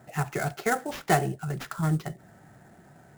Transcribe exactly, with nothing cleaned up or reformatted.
after a careful study of its content.